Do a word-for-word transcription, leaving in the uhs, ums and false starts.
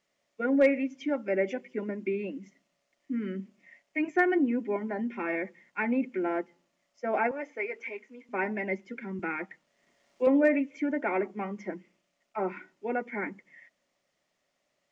One way leads to a village of human beings. Hmm. Since I'm a newborn vampire, I need blood. So I will say it takes me five minutes to come back. One way leads to the Garlic Mountain. Ah, what a prank.